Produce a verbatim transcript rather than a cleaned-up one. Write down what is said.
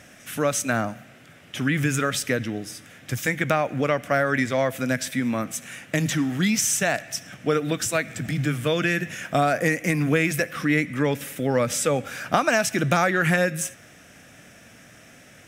for us now to revisit our schedules, to think about what our priorities are for the next few months, and to reset what it looks like to be devoted uh, in, in ways that create growth for us. So I'm gonna ask you to bow your heads.